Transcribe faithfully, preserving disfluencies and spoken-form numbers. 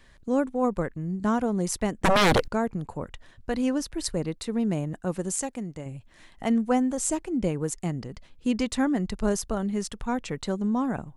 Lord Warburton not only spent the night at Gardencourt, but he was persuaded to remain over the second day, and when the second day was ended, he determined to postpone his departure till the morrow.